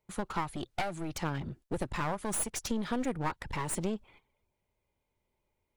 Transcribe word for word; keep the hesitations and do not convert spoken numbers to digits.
for coffee every time with a powerful sixteen hundred watt capacity.